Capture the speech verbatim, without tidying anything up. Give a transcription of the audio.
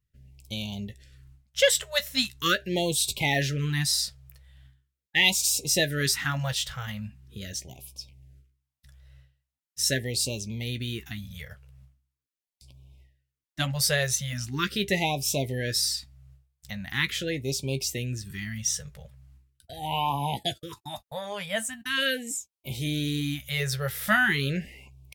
and just with the utmost casualness, asks Severus how much time he has left. Severus says maybe a year. Dumble says he is lucky to have Severus, and actually this makes things very simple. Oh, yes it does! He is referring